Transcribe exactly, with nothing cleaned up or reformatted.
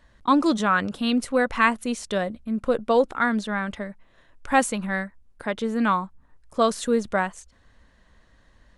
Uncle John came to where Patsy stood and put both arms around her, pressing her, crutches and all, close to his breast.